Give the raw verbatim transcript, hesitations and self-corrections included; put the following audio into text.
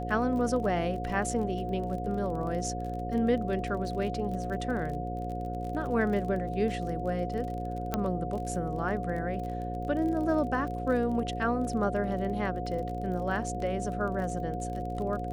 Alan was away, passing the evening with the Milroys, and Midwinter was waiting his return. Not where Midwinter usually waited, among the books in the library, but in the little back room which Alan's mother had inhabited in the last days of her residence at Thorpe